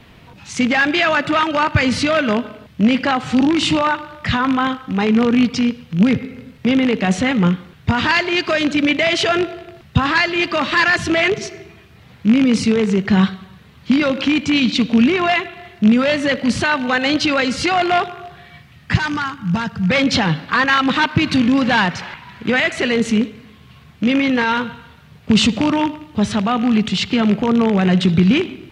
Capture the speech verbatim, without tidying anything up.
Sijaambia watu wangu hapa Isiolo nikafurushwa kama minority whip. Mimi nikasema pahali iko intimidation, pahali iko harassment, mimi siwezi kaa. Hiyo kiti ichukuliwe niweze kuserve wananchi wa Isiolo kama backbencher, and I'm happy to do that. Your Excellency, mimi na kushukuru kwa sababu ulitushikia mkono wana Jubilee.